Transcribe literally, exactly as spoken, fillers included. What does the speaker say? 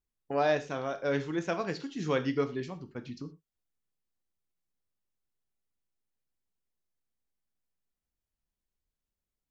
Ouais, ça va. Euh, je voulais savoir, est-ce que tu joues à League of Legends ou pas du tout?